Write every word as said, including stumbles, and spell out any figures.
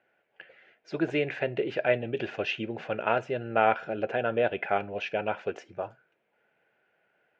So gesehen fände ich eine Mittelverschiebung von Asien nach Lateinamerika nur schwer nachvollziehbar.